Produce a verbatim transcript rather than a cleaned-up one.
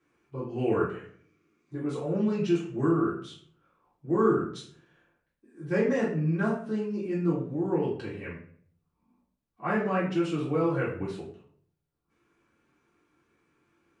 But Lord, it was only just words. Words. They meant nothing in the world to him. I might just as well have whistled.